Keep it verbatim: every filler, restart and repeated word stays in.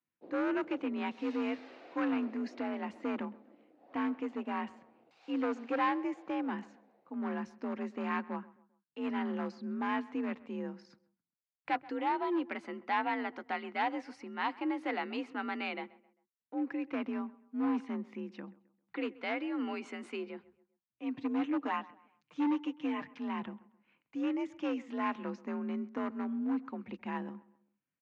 Todo lo que tenía que ver con la industria del acero, tanques de gas y los grandes temas como las torres de agua eran los más divertidos. Capturaban y presentaban la totalidad de sus imágenes de la misma manera. Un criterio muy sencillo. Criterio muy sencillo. En primer lugar, tiene que quedar claro. Tienes que aislarlos de un entorno muy complicado.